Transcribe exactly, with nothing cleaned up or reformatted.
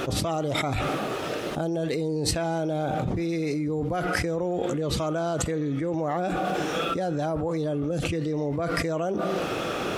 الصالحة أن الإنسان في يبكر لصلاة الجمعة يذهب إلى المسجد مبكرا